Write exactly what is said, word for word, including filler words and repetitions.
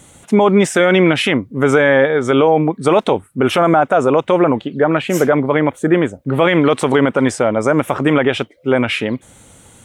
מאוד ניסיון עם נשים, וזה זה לא, זה לא טוב, בלשון המעטה זה לא טוב לנו, כי גם נשים וגם גברים מפסידים מזה. גברים לא צוברים את הניסיון הזה, מפחדים לגשת לנשים.